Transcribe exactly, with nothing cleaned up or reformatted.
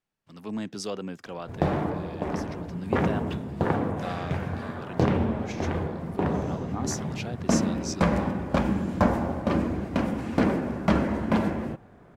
Новими епізодами відкривати, досліджувати нові теми. Та радіємо, що ви обрали нас, залишайтеся з нами.